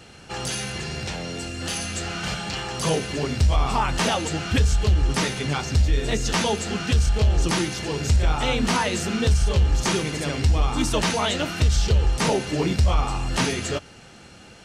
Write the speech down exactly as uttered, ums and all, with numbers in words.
Colt forty-five, high caliber pistol. We're taking hostages. It's your local disco. So reach for the sky. Aim high as a missile. Still can't tell me why. We so flying official. Colt forty-five, nigga.